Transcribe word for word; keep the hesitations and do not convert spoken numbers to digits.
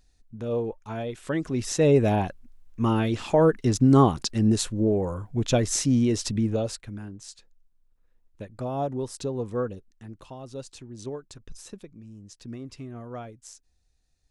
though I frankly say that my heart is not in this war, which I see is to be thus commenced, that God will still avert it and cause us to resort to pacific means to maintain our rights,